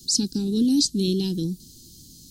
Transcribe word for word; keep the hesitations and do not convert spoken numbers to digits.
Sacabolas de helado.